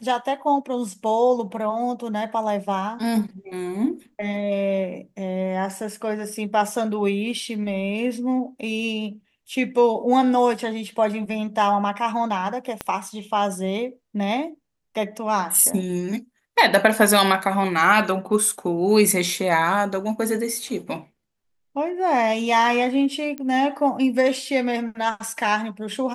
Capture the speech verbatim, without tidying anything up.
já até compra os bolos pronto, né, para levar. Uhum. É, é, essas coisas assim, para sanduíche mesmo. E, tipo, uma noite a gente pode inventar uma macarronada, que é fácil de fazer, né? O que é que tu acha? Sim. É, dá pra fazer uma macarronada, um cuscuz recheado, alguma coisa desse tipo. Pois é, e aí a gente, né, com- investir mesmo nas carnes